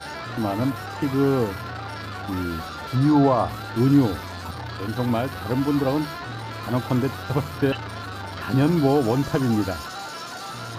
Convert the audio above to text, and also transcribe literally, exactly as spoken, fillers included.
많은 피그 이 비유와 은유, 저는 정말 다른 분들하고는 단언컨대 제가 봤을 때 단연 뭐 원탑입니다.